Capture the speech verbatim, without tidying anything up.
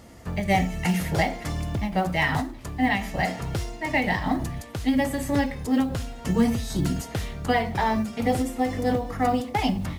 and then I flip and go down, and then I flip and I go down, and it does this like little with heat, but um, it does this like little curly thing.